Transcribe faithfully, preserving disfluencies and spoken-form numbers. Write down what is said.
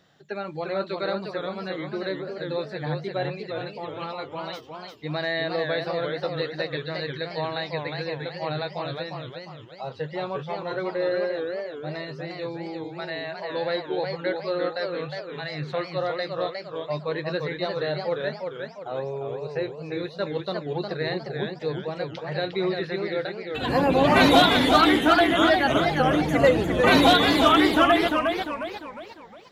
बहुत